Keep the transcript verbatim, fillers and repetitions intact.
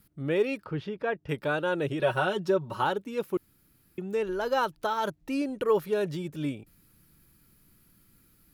मेरी खुशी का ठिकाना नहीं रहा जब भारतीय फ़ुटबॉल टीम ने लगातार तीन ट्राफ़ियाँ जीत लीं।